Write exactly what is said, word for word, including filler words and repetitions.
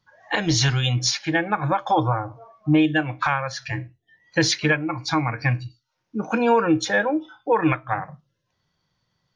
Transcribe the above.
Amezruy n tsekla-nneɣ d aquḍar, ma yella neqqar-as kan tasekla-nneɣ d tamerkantit. Nekkni ur nettaru, ur neqqar.